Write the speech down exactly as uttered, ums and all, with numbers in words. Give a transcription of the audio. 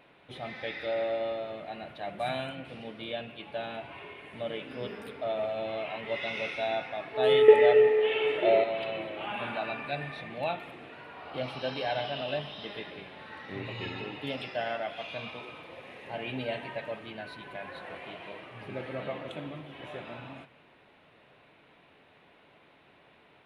sampai ke anak cabang, kemudian kita merekrut anggota-anggota uh, partai dengan uh, menjalankan semua yang sudah diarahkan oleh D P P. Hmm. Itu, itu yang kita rapatkan untuk hari ini ya, kita koordinasikan seperti itu. Sudah berapa persen Bang kesiapannya?